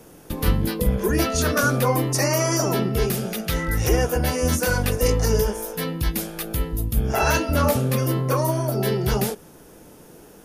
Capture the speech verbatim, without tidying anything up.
Preacher man, don't tell me heaven is under the earth. I know you don't.